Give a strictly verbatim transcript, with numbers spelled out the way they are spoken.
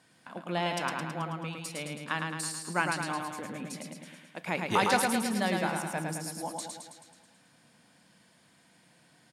or glared at in one meeting and ranting after a meeting. Okay, yeah. I just need to know that as a feminist, what